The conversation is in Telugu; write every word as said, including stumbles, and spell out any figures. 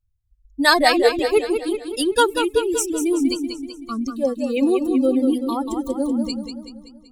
నా రైలు టికెట్ బుకింగ్ ఇంకా వెయిటింగ్ లిస్ట్ లోనే ఉంది, అందుకే అది ఏమవుతుందోనని ఆతృతగా ఉంది.